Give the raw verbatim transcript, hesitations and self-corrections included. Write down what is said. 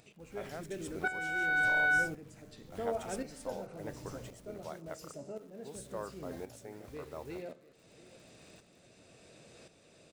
I have just some salt and a quarter teaspoon of black pepper. We'll start by mincing our bell pepper.